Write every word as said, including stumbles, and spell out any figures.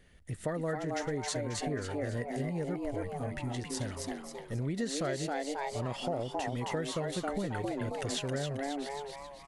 A far larger trade centered here than at any other point on Puget Sound, and we decided on a halt to make ourselves acquainted with the surroundings.